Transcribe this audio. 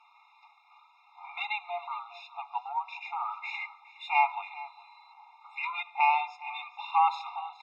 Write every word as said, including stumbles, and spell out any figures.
Many members of the Lord's Church, sadly, view it as an impossible